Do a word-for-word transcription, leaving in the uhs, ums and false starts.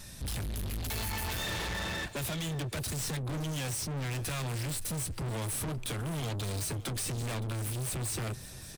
La famille de Patricia Gomi assigne l'État en justice pour faute lourde. Cette auxiliaire de vie sociale